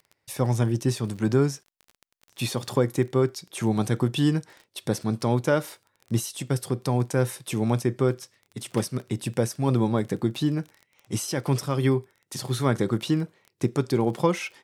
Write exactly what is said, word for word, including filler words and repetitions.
différents invités sur Double Dose. Tu sors trop avec tes potes, tu vois moins ta copine, tu passes moins de temps au taf. Mais si tu passes trop de temps au taf, tu vois moins tes potes et tu passes, et tu passes moins de moments avec ta copine. Et si, à contrario, t'es trop souvent avec ta copine, tes potes te le reprochent